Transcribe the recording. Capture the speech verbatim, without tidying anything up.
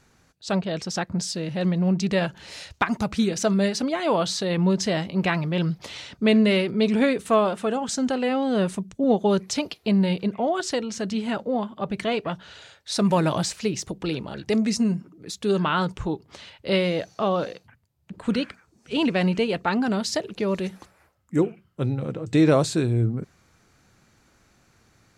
Sådan kan jeg altså sagtens have med nogle af de der bankpapirer, som, som jeg jo også modtager en gang imellem. Men Mikkel Høegh, for, for et år siden, der lavede Forbrugerrådet Tænk en, en oversættelse af de her ord og begreber, som volder os flest problemer. Dem vi sådan støder meget på. Og kunne det ikke egentlig være en idé, at bankerne også selv gjorde det? Jo, og det er da også...